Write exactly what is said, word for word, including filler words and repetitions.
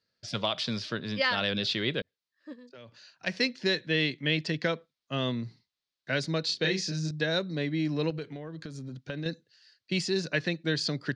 of options for is yeah. not an issue either. So I think that they may take up um, as much space as a Deb, maybe a little bit more because of the dependent pieces. I think there's some critique